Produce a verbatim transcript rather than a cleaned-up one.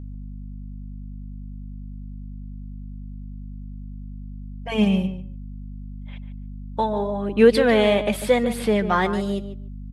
네. 어, 요즘에 에스엔에스에 많이